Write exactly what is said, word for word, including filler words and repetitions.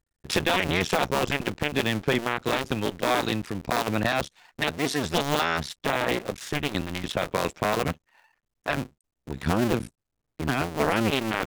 Today, New South Wales Independent M P Mark Latham will dial in from Parliament House. Now, this is the last day of sitting in the New South Wales Parliament, and we kind of, you know, we're only in uh,